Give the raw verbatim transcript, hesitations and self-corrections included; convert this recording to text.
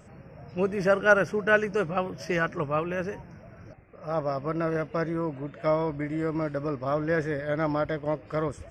મોદી સરકારે છૂટા લીધો ભાવ છે આટલો ભાવ લે છે। આ ભાભરના વેપારીઓ ગુટખાઓ બીડીઓમાં ડબલ ભાવ લે છે, એના માટે કોઈક કરો।